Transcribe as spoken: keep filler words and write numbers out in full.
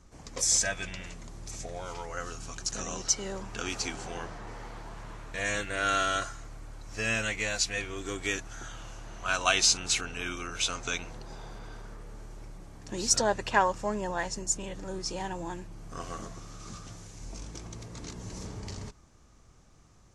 seven form or whatever the fuck it's called. W two. W two form. And uh, then I guess maybe we'll go get my license renewed or something. Well, you so. still have a California license, you need a Louisiana one. Uh-huh.